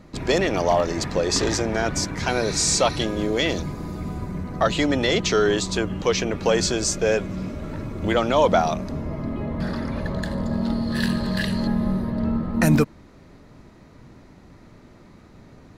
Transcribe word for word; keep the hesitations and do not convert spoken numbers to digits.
It's been in a lot of these places, and that's kind of sucking you in. Our human nature is to push into places that we don't know about. And the